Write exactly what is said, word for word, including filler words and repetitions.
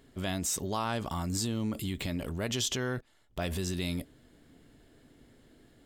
events live on Zoom. You can register by visiting